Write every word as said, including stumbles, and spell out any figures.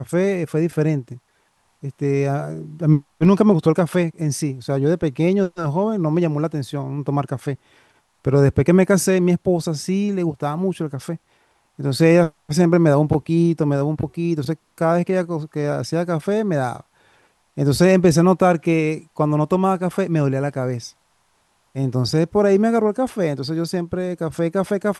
café fue diferente. Este, a, a mí nunca me gustó el café en sí. O sea, yo de pequeño, de joven, no me llamó la atención tomar café. Pero después que me casé, mi esposa sí le gustaba mucho el café. Entonces ella siempre me daba un poquito, me daba un poquito. Entonces cada vez que ella co- que hacía café, me daba. Entonces empecé a notar que cuando no tomaba café, me dolía la cabeza. Entonces por ahí me agarró el café. Entonces yo siempre café, café, café.